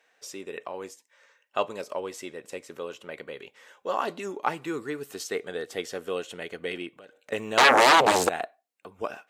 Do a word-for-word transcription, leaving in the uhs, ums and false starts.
See that it always, helping us always see that it takes a village to make a baby. Well, I do, I do agree with the statement that it takes a village to make a baby, but and no, is that what